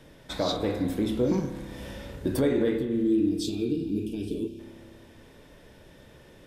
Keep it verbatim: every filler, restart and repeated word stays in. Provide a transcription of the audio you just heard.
Het gaat richting het vriespunt. De tweede week doen we weer in het zuiden en dan krijg je ook